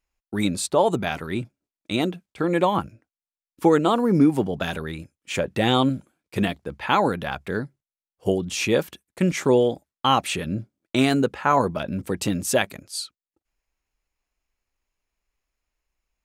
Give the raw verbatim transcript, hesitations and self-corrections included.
reinstall the battery, and turn it on. For a non-removable battery, shut down, connect the power adapter, hold Shift, Control, Option, and the power button for ten seconds.